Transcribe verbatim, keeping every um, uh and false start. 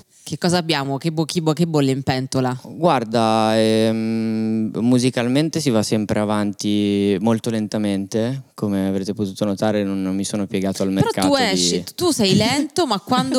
Che cosa abbiamo? Che, bo- che, bo- che bolle in pentola? Guarda, ehm, musicalmente si va sempre avanti molto lentamente, come avrete potuto notare non, non mi sono piegato al mercato. Però tu esci, di... tu sei lento, ma quando